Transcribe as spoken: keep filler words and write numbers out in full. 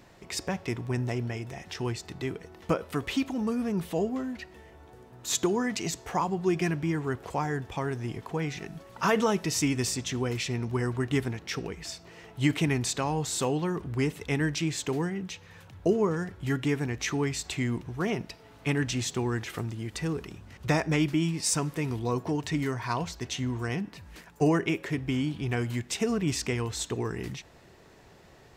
expected when they made that choice to do it. But for people moving forward, storage is probably going to be a required part of the equation. I'd like to see the situation where we're given a choice. You can install solar with energy storage, or you're given a choice to rent energy storage from the utility. That may be something local to your house that you rent, or it could be, you know, utility scale storage.